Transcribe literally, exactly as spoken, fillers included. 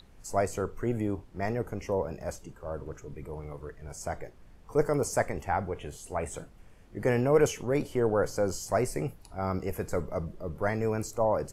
Slicer, Preview, Manual Control, and S D card, which we'll be going over in a second. Click on the second tab, which is Slicer. You're going to notice right here where it says Slicing, um, if it's a, a, a brand new install, it's